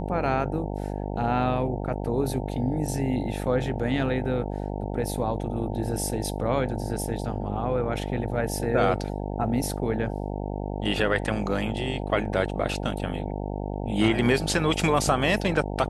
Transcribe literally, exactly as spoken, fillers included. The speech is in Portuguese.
comparado ao quatorze, o quinze, e foge bem além do, do preço alto do dezesseis Pro e do dezesseis normal. Eu acho que ele vai ser Exato. a minha escolha. E já vai ter um ganho de qualidade bastante, amigo. E Ah, ele é. mesmo sendo o último lançamento, ainda tá